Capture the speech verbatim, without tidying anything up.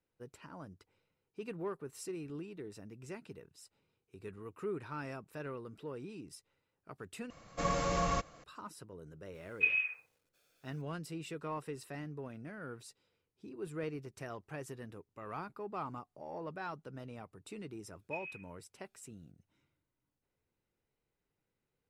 the talent. He could work with city leaders and executives. He could recruit high-up federal employees. Opportunity possible in the Bay Area. And once he shook off his fanboy nerves, he was ready to tell President Barack Obama all about the many opportunities of Baltimore's tech scene.